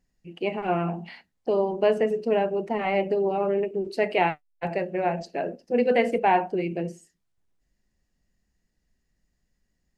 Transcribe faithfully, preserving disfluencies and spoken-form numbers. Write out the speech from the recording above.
कि हाँ। तो बस ऐसे थोड़ा बहुत हाय है तो हुआ, उन्होंने पूछा क्या कर रहे हो आजकल, थोड़ी बहुत ऐसी बात हुई बस।